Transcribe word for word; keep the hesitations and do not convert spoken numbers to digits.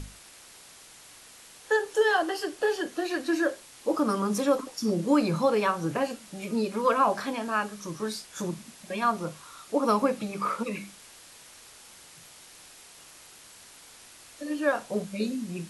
但对啊，但是但是但是就是我可能能接受他煮过以后的样子，但是你你如果让我看见他煮出煮的样子，我可能会崩溃。这就是我唯一一